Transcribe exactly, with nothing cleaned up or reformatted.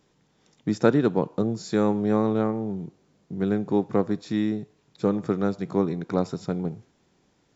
we studied about Ng Ser Miang Milenko Prvacki John Fearns Nicoll in the class assignment